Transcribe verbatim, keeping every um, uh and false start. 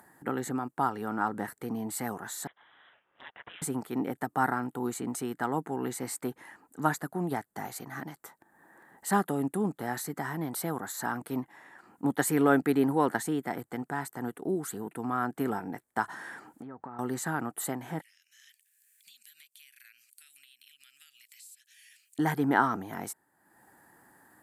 mahdollisimman paljon Albertinin seurassa. Tiesinkin, että parantuisin siitä lopullisesti vasta kun jättäisin hänet. Saatoin tuntea sitä hänen seurassaankin, mutta silloin pidin huolta siitä, etten päästänyt uusiutumaan tilannetta, joka oli saanut sen heräämään. Niinpä me kerran, kauniin ilman vallitessa, lähdimme aamiaiseen.